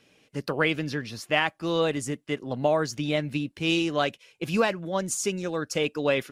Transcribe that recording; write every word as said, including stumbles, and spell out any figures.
that the Ravens are just that good? Is it that Lamar's the M V P? Like, if you had one singular takeaway from